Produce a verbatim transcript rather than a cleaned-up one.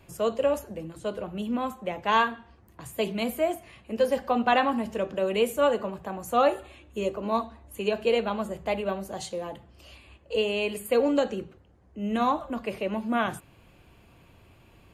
nosotros, de nosotros mismos, de acá a seis meses. Entonces comparamos nuestro progreso de cómo estamos hoy y de cómo, si Dios quiere, vamos a estar y vamos a llegar. El segundo tip, no nos quejemos más.